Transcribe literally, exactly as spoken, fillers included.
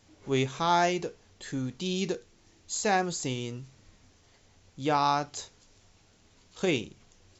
We had to did something, yet he